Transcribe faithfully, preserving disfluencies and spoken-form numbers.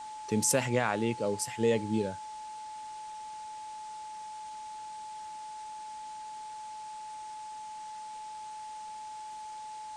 تمساح جاي عليك او سحلية كبيرة.